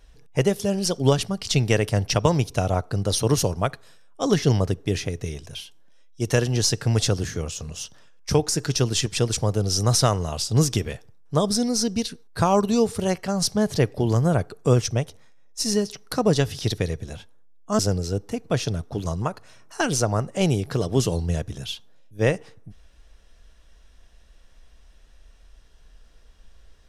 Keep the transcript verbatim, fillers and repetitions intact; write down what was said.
Hedeflerinize ulaşmak için gereken çaba miktarı hakkında soru sormak alışılmadık bir şey değildir. Yeterince sıkı mı çalışıyorsunuz? Çok sıkı çalışıp çalışmadığınızı nasıl anlarsınız gibi. Nabzınızı bir kardiyo frekans metre kullanarak ölçmek size kabaca fikir verebilir. Nabzınızı tek başına kullanmak her zaman en iyi kılavuz olmayabilir. Ve